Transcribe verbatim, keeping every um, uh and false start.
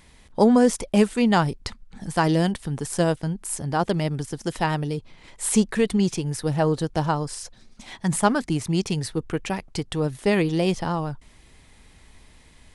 Almost every night, as I learned from the servants and other members of the family, secret meetings were held at the house, and some of these meetings were protracted to a very late hour.